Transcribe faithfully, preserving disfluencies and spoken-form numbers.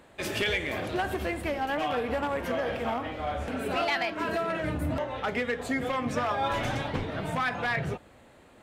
It's killing it. Lots of things going on everywhere. You don't know where to look, you know. We love it. I give it two thumbs up and five bags.